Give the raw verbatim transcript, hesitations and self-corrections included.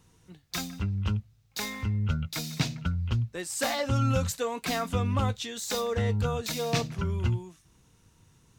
They say the looks don't count for much, so there goes your proof.